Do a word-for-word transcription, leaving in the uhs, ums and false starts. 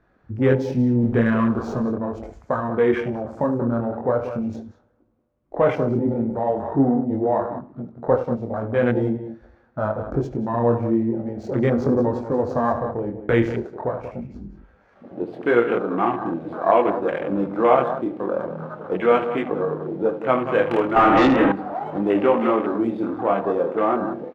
gets you down to some of the most foundational, fundamental questions, questions that even involve who you are, questions of identity, uh, epistemology. I mean, again, some of the most philosophically basic questions. The spirit of the mountain is always there, and it draws people there. It draws people that come there who are non-Indians, and they don't know the reason why they are drawn there.